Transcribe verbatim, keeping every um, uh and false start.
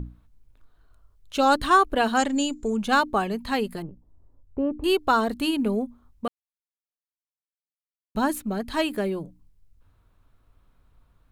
ચોથા પ્રહરની પૂજા પણ થઈ ગઈ, તેથી પારધીનું ભસ્મ થઈ ગયું.